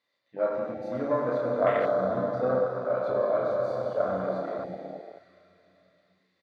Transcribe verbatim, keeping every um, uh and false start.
Die Ratifizierung des Vertrags von Nizza wird also als sicher angesehen.